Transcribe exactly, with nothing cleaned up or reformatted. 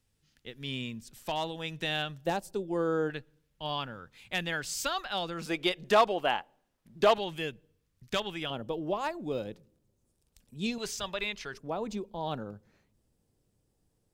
It means following them. That's the word honor. And there are some elders that get double that, double the, double the honor. But why would you, as somebody in church, why would you honor